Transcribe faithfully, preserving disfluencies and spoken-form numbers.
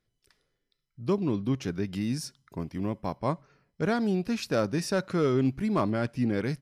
Domnul duce de Guise, continuă papa, reamintește adesea că în prima mea tineret